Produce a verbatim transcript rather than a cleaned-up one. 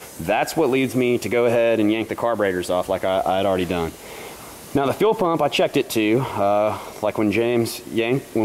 That's what leads me to go ahead and yank the carburetors off like I, I had already done. Now the fuel pump, I checked it too, uh, like when James yanked, when